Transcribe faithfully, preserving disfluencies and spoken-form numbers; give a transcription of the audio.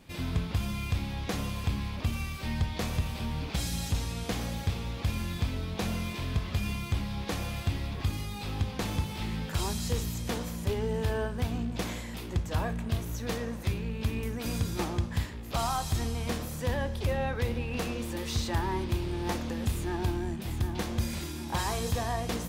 Conscious fulfilling, the darkness revealing all thoughts and insecurities are shining like the sun. Eyes are